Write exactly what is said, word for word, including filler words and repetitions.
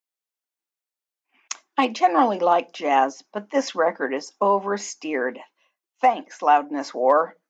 I generally like jazz, but this record is oversteered. Thanks, Loudness War.